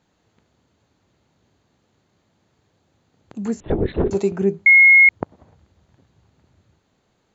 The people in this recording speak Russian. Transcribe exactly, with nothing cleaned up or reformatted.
быстро вышли из этой игры